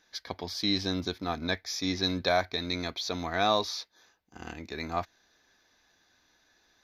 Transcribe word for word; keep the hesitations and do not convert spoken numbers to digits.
next couple seasons, if not next season, Dak ending up somewhere else, uh, getting off